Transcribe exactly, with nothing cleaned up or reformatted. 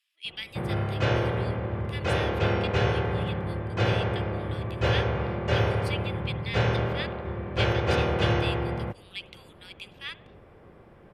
Ủy ban Nhân dân thành phố Hà Nội tham gia phiên kết nối với Hiệp hội Quốc tế các vùng nói tiếng Pháp và Hội Doanh nhân Việt Nam tại Pháp về phát triển kinh tế của các vùng lãnh thổ nói tiếng Pháp.